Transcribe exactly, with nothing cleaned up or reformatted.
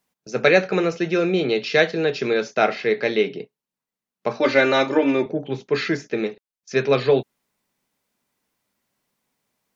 За порядком она следила менее тщательно, чем ее старшие коллеги. Похожая на огромную куклу с пушистыми, светло-желтыми